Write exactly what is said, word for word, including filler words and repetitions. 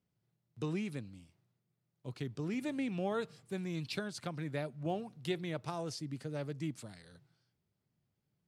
Believe in me. Okay, believe in me more than the insurance company that won't give me a policy because I have a deep fryer.